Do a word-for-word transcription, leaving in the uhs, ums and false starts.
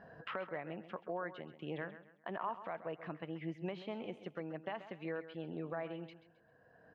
programming for Origin Theater, an off-Broadway company whose mission is to bring the best of European new writing to